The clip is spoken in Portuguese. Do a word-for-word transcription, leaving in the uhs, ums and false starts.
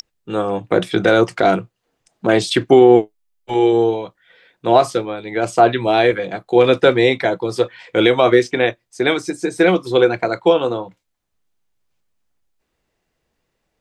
Não, o pai do filho dela é outro cara. Mas, tipo, o... nossa, mano, engraçado demais, velho. A Kona também, cara. Eu lembro uma vez que, né? Você lembra, você, você lembra dos rolês na casa da Kona ou não?